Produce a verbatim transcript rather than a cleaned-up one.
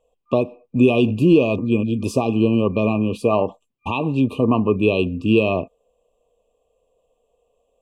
But the idea, you know, you decide you're going to go bet on yourself. How did you come up with the idea?